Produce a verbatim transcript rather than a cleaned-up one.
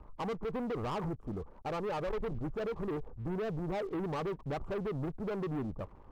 আমার প্রচন্ড রাগ হচ্ছিল, আর আমি আদালতের বিচারক হলে বিনা দ্বিধায় এই মাদক ব্যবসায়ীদের মৃত্যুদণ্ড দিয়ে দিতাম।